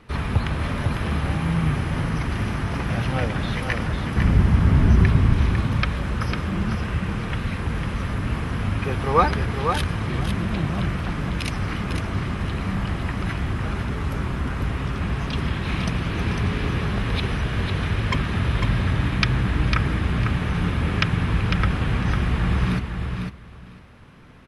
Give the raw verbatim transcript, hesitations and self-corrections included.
Las nuevas. ¿Quieres probar? ¿Quieres probar?